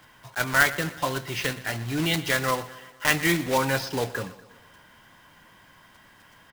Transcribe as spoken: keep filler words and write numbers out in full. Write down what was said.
American politician and Union General Henry Warner Slocum.